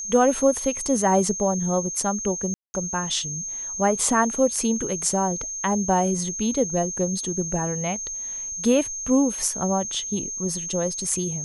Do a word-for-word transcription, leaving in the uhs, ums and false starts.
Dorriforth fixed his eyes upon her with some token of compassion, while Sandford seemed to exult, and by his repeated welcomes to the baronet, gave proofs how much he was rejoiced to see him.